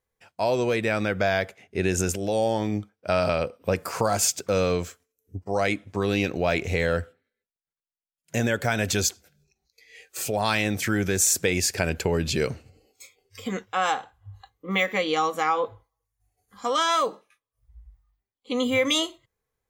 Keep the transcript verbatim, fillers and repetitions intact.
all the way down their back. It is this long, uh, like crust of bright, brilliant white hair. And they're kind of just flying through this space kind of towards you. Can, uh, Mirka yells out, "Hello? Can you hear me?"